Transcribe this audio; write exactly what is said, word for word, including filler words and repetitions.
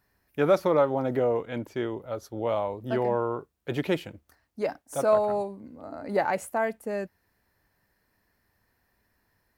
Yeah, that's what I want to go into as well. Okay. Your education. Yeah. So uh, yeah, I started